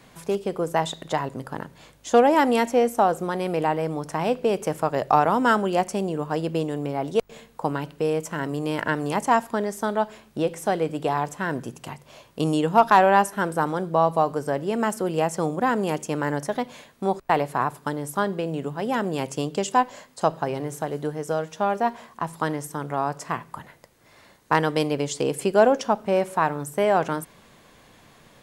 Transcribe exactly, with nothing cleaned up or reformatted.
هفته که گذشت جلب می‌کنم. شورای امنیت سازمان ملل متحد به اتفاق آرا مأموریت نیروهای بین‌المللی کمک به تأمین امنیت افغانستان را یک سال دیگر تمدید کرد. این نیروها قرار است همزمان با واگذاری مسئولیت امور امنیتی مناطق مختلف افغانستان به نیروهای امنیتی این کشور تا پایان سال دو هزار و چهارده افغانستان را ترک کنند. بنا به نوشته فیگارو چاپ فرانسه، آژانس